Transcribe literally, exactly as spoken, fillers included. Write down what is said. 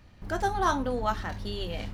ก็ต้องลองดูอะค่ะพี่